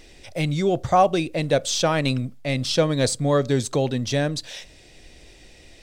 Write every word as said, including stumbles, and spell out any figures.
And you will probably end up shining and showing us more of those golden gems.